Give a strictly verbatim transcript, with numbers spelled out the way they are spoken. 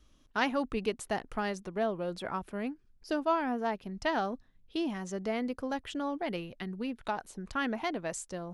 I hope he gets that prize the railroads are offering. So far as I can tell, he has a dandy collection already, and we've got some time ahead of us still.